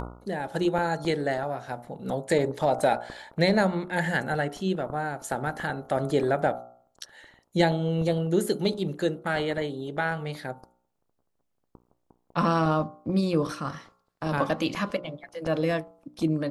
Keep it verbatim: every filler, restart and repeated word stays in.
อย่าพอดีว่าเย็นแล้วอะครับผมน้องเจนพอจะแนะนำอาหารอะไรที่แบบว่าสามารถทานตอนเย็นแล้วแบบยังยังรู้สึกไม่อิ่มเกินไปอะไรอย่างนี้บ้างไหมครับอ่ามีอยู่ค่ะอ่าปกติครับถ้าเป็นอย่างนี้ยเจนจะเลือกกินเป็น